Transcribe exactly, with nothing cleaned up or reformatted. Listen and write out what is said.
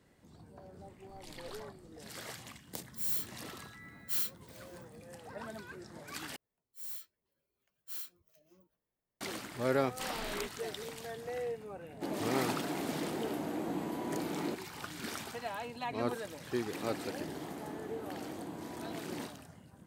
Ora. हाँ ठीक है, अच्छा ठीक है।